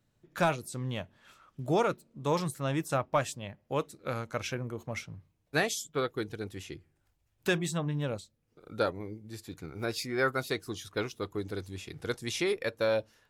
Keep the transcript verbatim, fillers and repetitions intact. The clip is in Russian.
кажется мне, город должен становиться опаснее от э, каршеринговых машин. Знаешь, что такое интернет вещей? Ты объяснял мне не раз. Да, действительно. Значит, я на всякий случай скажу, что такое интернет вещей. Интернет вещей — это